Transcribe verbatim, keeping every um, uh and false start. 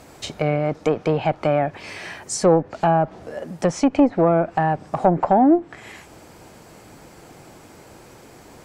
Uh, they, they had there. So uh, the cities were uh, Hong Kong,